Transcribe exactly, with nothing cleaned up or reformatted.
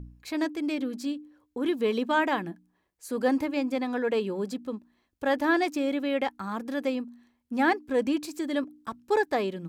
ഭക്ഷണത്തിൻറെ രുചി ഒരു വെളിപാടാണ്; സുഗന്ധവ്യഞ്ജനങ്ങളുടെ യോജിപ്പും പ്രധാന ചേരുവയുടെ ആർദ്രതയും ഞാൻ പ്രതീക്ഷിച്ചതിലും അപ്പുറത്തായിരുന്നു.